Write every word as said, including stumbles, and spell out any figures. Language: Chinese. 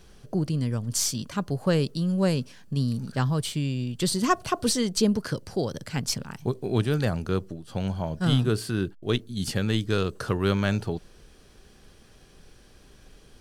固定的容器，它不会因为你然后去就是它它不是坚不可破的。看起来我我觉得两个补充哈，第一个是我以前的一个 career mentor，